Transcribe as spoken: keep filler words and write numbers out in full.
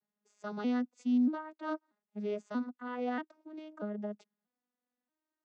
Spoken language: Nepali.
समय चीनबाट रेशम आयात हुने गर्दछ।